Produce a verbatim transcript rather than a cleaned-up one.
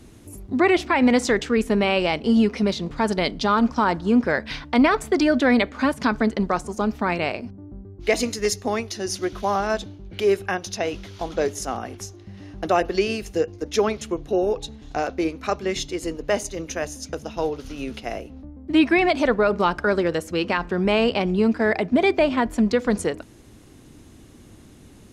British Prime Minister Theresa May and E U Commission President Jean-Claude Juncker announced the deal during a press conference in Brussels on Friday. Getting to this point has required give and take on both sides, and I believe that the joint report uh, being published is in the best interests of the whole of the U K. The agreement hit a roadblock earlier this week after May and Juncker admitted they had some differences